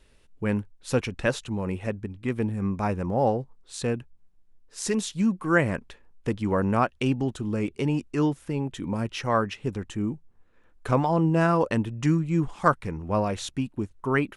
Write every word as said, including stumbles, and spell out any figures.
when such a testimony had been given him by them all, said, Since you grant that you are not able to lay any ill thing to my charge hitherto, come on now, and do you hearken while I speak with great